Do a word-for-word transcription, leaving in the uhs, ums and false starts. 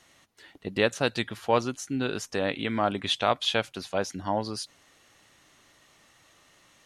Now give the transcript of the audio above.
Der derzeitige Vorsitzende ist der ehemalige Stabschef des Weißen Hauses,